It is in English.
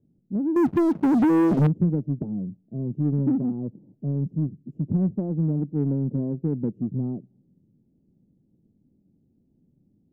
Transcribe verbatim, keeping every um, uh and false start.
What did he supposed to do? And it turns out she's dying. And she's going to die. And she, she kind of falls in love with the main character, but she's not